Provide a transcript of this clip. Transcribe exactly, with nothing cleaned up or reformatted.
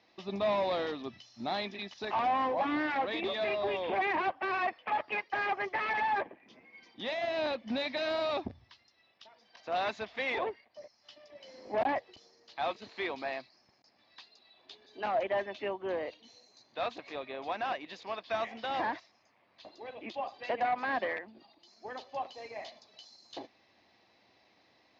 thousand dollars with ninety-six. Oh wow! Radio. Do you think we care how about fucking thousand dollars? Yeah, nigga. So how's it feel? What? How's it feel, man? No, it doesn't feel good. Doesn't feel good? Why not? You just won a thousand dollars. Where the fuck they at? It don't matter. Where the fuck they at?